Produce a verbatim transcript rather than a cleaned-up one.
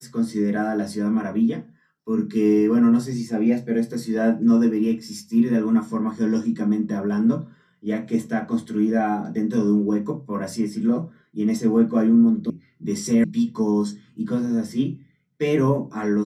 es considerada la Ciudad Maravilla, porque, bueno, no sé si sabías, pero esta ciudad no debería existir de alguna forma geológicamente hablando, ya que está construida dentro de un hueco, por así decirlo, y en ese hueco hay un montón de cerros, picos y cosas así, pero a los